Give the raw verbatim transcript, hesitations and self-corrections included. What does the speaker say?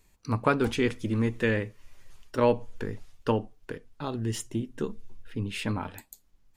Ma quando cerchi di mettere troppe toppe al vestito, finisce male.